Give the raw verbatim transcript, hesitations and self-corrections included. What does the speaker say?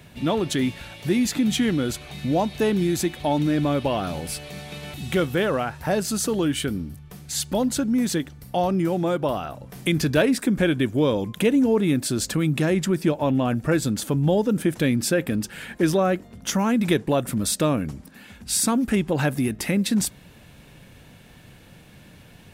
Technology, these consumers want their music on their mobiles. Gavera has a solution. Sponsored music on your mobile. In today's competitive world, getting audiences to engage with your online presence for more than fifteen seconds is like trying to get blood from a stone. Some people have the attention span